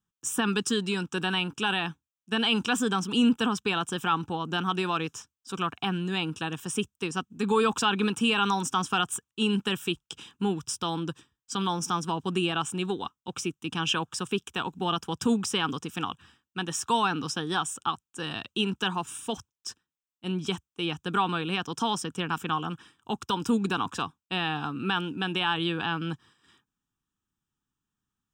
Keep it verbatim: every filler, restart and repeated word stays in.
Sen betyder ju inte den enklare, den enkla sidan som Inter har spelat sig fram på, den hade ju varit såklart ännu enklare för City. Så att det går ju också att argumentera någonstans för att Inter fick motstånd som någonstans var på deras nivå. Och City kanske också fick det och båda två tog sig ändå till final. Men det ska ändå sägas att eh, Inter har fått en jätte, jättebra möjlighet att ta sig till den här finalen. Och de tog den också. Eh, men, men det är ju en...